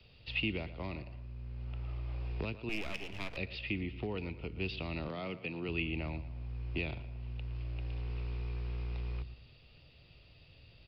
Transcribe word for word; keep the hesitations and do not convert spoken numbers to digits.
X P back on it. Luckily, I didn't have X P before and then put Vista on it, or I would have been really, you know, yeah.